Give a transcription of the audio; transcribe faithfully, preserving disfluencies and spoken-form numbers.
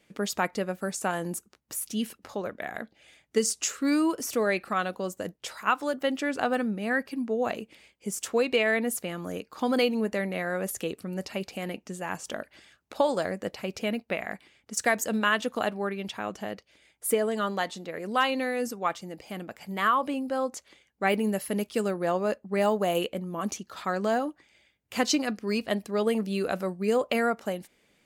perspective of her sons, Steve Polar Bear. This true story chronicles the travel adventures of an American boy, his toy bear and his family, culminating with their narrow escape from the Titanic disaster. Polar, the Titanic bear, describes a magical Edwardian childhood, sailing on legendary liners, watching the Panama Canal being built, riding the funicular railway, railway in Monte Carlo, catching a brief and thrilling view of a real airplane,